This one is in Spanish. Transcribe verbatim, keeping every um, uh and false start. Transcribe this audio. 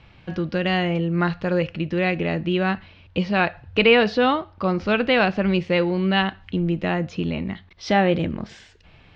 tutora del máster de escritura creativa. Ella, creo yo, con suerte va a ser mi segunda invitada chilena. Ya veremos.